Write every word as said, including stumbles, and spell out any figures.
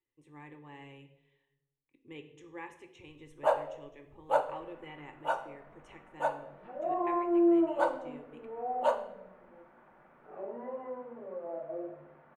right away, make drastic changes with their children, pull them out of that atmosphere, protect them, do everything they need to do. Make